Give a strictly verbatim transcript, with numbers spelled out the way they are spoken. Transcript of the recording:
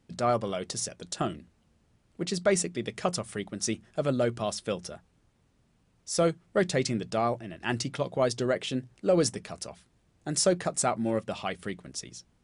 the dial below to set the tone, which is basically the cutoff frequency of a low-pass filter. So, rotating the dial in an anti-clockwise direction lowers the cutoff, and so cuts out more of the high frequencies.